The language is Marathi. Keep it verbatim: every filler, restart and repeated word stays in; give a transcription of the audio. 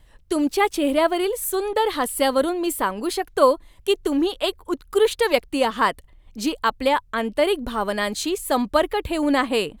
तुमच्या चेहऱ्यावरील सुंदर हास्यावरून मी सांगू शकतो की तुम्ही एक उत्कृष्ट व्यक्ती आहात, जी आपल्या आंतरिक भावनांशी संपर्क ठेवून आहे.